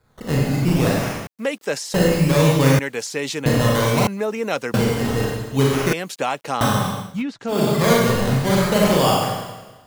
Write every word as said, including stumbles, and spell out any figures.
Make the same no-brainer decision and one million other people with Stamps dot com. Use code GIRLFAM for special offer.